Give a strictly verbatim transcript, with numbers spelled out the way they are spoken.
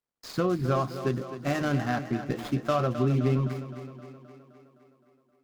so exhausted and unhappy that she thought of leaving.